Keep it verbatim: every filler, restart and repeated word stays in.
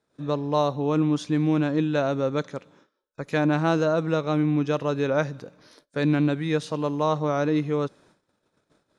الله والمسلمون إلا أبا بكر، فكان هذا أبلغ من مجرد العهد، فإن النبي صلى الله عليه وسلم